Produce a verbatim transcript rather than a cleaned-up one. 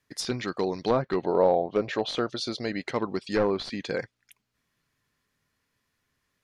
cylindrical and black overall, ventral surfaces may be covered with yellow setae.